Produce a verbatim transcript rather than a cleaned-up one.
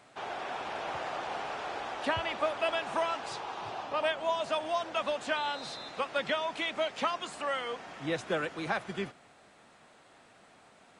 Can he put them in front? Well, it was a wonderful chance, but the goalkeeper comes through. Yes, Derek, we have to give...